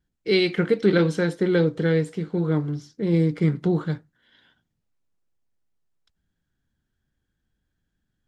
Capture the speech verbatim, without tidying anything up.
Eh, creo que tú la usaste la otra vez que jugamos, eh, que empuja.